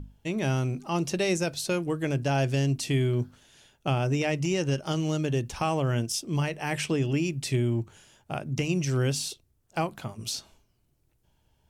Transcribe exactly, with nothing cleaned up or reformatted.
On, on today's episode, we're going to dive into uh, the idea that unlimited tolerance might actually lead to uh, dangerous outcomes.